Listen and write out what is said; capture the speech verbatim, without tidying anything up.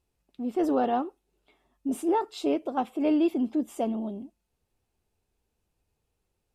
Di tazwara, mesleɣ-d ciṭ ɣef tlalit n tuddsa-nwen.